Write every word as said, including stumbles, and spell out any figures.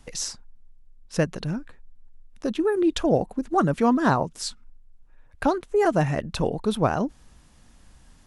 "Yes," said the duck, "that you only talk with one of your mouths. Can't the other head talk as well?"